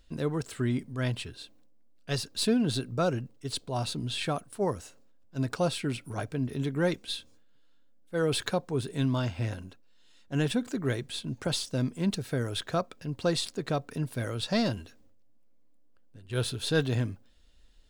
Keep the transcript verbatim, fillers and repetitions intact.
There were three branches. As soon as it budded, its blossoms shot forth, and the clusters ripened into grapes. Pharaoh's cup was in my hand, and I took the grapes and pressed them into Pharaoh's cup and placed the cup in Pharaoh's hand. Then Joseph said to him,